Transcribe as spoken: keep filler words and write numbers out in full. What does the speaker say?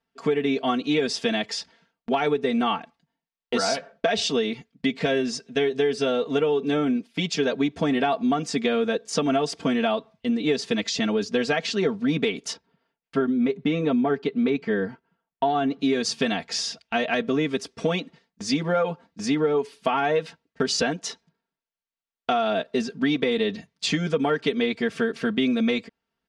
liquidity on EOSFinex, why would they not? Right. Especially because there, there's a little known feature that we pointed out months ago that someone else pointed out in the EOSFinex channel was there's actually a rebate for ma being a market maker on EOSFinex. I, I believe it's zero point zero zero five percent uh, is rebated to the market maker for, for being the maker.